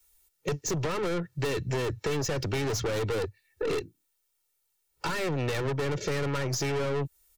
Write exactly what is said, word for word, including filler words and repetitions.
it's a bummer that, that things have to be this way, but it, I have never been a fan of Mike Zero.